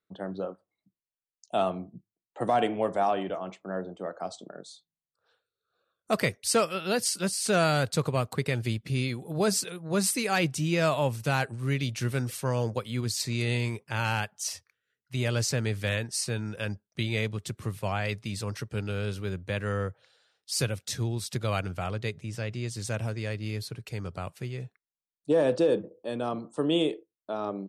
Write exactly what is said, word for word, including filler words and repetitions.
in terms of um, providing more value to entrepreneurs and to our customers. Okay, so let's let's uh, talk about Quick M V P. Was was the idea of that really driven from what you were seeing at the L S M events and and being able to provide these entrepreneurs with a better set of tools to go out and validate these ideas? Is that how the idea sort of came about for you? Yeah, it did. And um, for me, um,